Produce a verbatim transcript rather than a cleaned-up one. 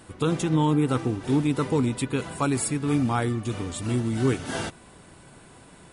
Importante nome da cultura e da política, falecido em maio de dois mil e oito.